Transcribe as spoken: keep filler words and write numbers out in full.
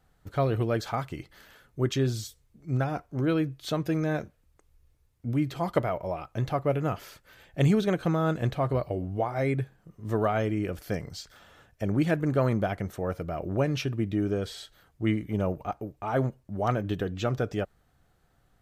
of color who likes hockey, which is not really something that we talk about a lot and talk about enough. And he was going to come on and talk about a wide variety of things. And we had been going back and forth about when should we do this. We, you know, I, I wanted to, I jumped at the